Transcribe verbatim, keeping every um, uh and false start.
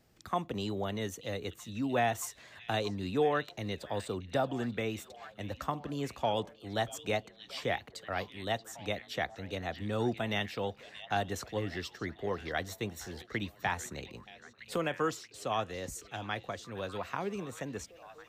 company. One is uh, it's U S uh, in New York, and it's also Dublin based, and the company is called Let's Get Checked. All right, Let's Get Checked. And again, I have no financial uh, disclosures to report here. I just think this is pretty fascinating. So when I first saw this, uh, my question was, well, how are they going to send this